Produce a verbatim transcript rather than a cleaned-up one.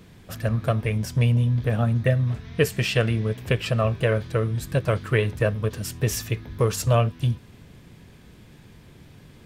often contains meaning behind them, especially with fictional characters that are created with a specific personality.